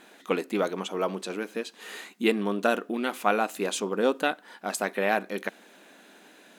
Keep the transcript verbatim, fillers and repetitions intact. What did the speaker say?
colectiva que hemos hablado muchas veces, y en montar una falacia sobre otra hasta crear el